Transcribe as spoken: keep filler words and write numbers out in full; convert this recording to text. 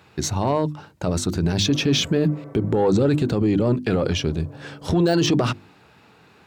اسحاق توسط نشر چشمه به بازار کتاب ایران ارائه شده. خوندنشو به